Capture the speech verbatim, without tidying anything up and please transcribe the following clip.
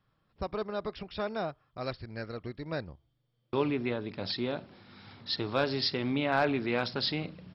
Θα πρέπει να παίξουν ξανά, αλλά στην έδρα του ηττημένου. Όλη η διαδικασία σε βάζει σε μία άλλη διάσταση